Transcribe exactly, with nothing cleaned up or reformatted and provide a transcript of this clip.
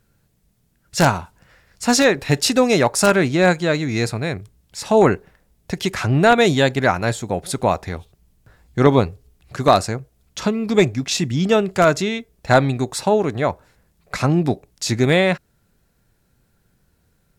자, 사실 대치동의 역사를 이야기하기 위해서는 서울, 특히 강남의 이야기를 안 할 수가 없을 것 같아요. 여러분, 그거 아세요? 천구백육십이 년까지 대한민국 서울은요, 강북, 지금의